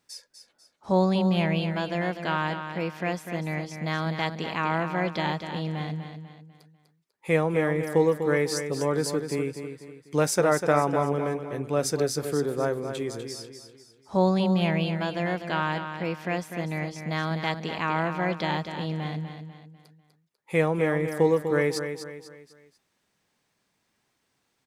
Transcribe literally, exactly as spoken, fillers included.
Holy Mary, Mother of God, pray for us sinners, now and at the hour of our death. Amen. Hail Mary, full of grace, the Lord is with thee. Blessed art thou among women, and blessed is the fruit of thy womb, Jesus. Holy Mary, Mother of God, pray for us sinners, now and at the hour of our death. Amen. Hail Mary, full of grace.